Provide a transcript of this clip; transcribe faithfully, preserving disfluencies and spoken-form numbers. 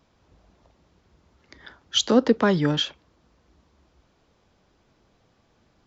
что ты поешь